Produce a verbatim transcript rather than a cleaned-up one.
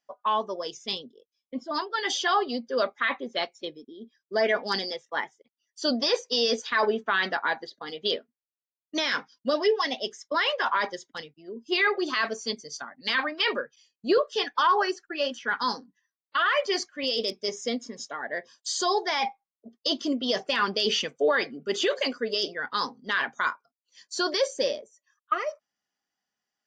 all the way saying it. And so I'm going to show you through a practice activity later on in this lesson. So this is how we find the author's point of view. Now, when we want to explain the author's point of view, here we have a sentence starter. Now, remember, you can always create your own. I just created this sentence starter so that it can be a foundation for you, but you can create your own, not a problem. So this says, I